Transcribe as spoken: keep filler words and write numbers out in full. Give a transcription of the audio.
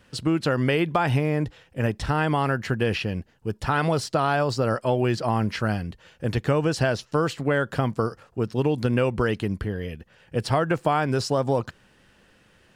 boots are made by hand in a time-honored tradition with timeless styles that are always on trend. And Tecovas has first wear comfort with little to no break-in period. It's hard to find this level of